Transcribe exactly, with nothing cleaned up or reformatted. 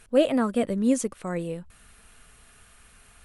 Wait and I'll get the music for you.